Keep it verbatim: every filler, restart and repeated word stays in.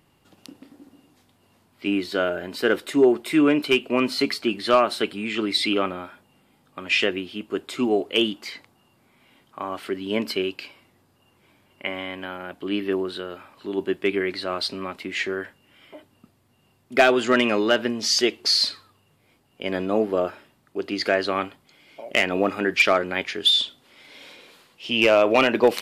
these uh, instead of two oh two intake one sixty exhaust like you usually see on a on a Chevy, he put two oh eight uh, for the intake, and uh, I believe it was a little bit bigger exhaust. I'm not too sure. Guy was running eleven six in a Nova with these guys on, and a one hundred shot of nitrous. He uh, wanted to go